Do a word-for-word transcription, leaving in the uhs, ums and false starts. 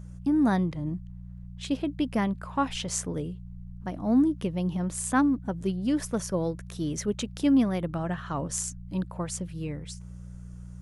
In London, she had begun cautiously by only giving him some of the useless old keys which accumulate about a house in course of years.